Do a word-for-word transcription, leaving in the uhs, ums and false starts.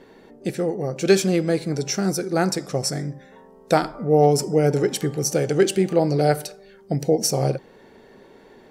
If you're well, traditionally making the transatlantic crossing, that was where the rich people would stay. The rich people on the left, on port side,